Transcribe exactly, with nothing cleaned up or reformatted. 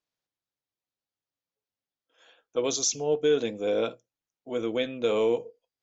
There was a small building there with a window